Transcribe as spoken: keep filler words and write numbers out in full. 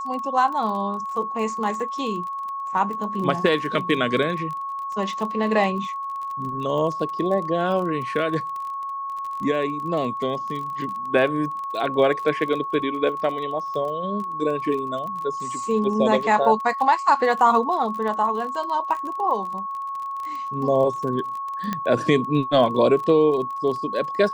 muito lá, não. Eu conheço mais aqui, sabe, Campina. Mas você é de Campina Grande? Sou de Campina Grande. Nossa, que legal, gente, olha. E aí, não, então assim, deve, agora que tá chegando o período, deve estar uma animação grande aí, não? Assim, tipo, sim, daqui a tá... pouco vai começar, porque já tá arrumando, já tá organizando o Parque do Povo. Nossa, assim, não, agora eu tô, tô... É porque